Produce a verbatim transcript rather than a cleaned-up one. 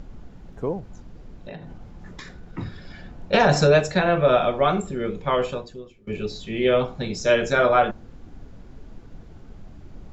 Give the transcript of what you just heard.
Cool. Yeah. Yeah, so that's kind of a, a run through of the PowerShell tools for Visual Studio. Like you said, it's got a lot of